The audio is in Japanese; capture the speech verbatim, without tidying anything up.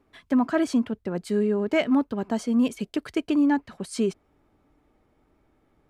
でも彼氏にとっては重要で、もっと私に積極的になってほしい。